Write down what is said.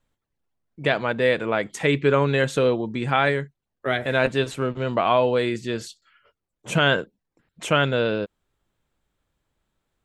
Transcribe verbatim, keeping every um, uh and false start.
got my dad to like tape it on there so it would be higher. Right. And I just remember always just trying trying to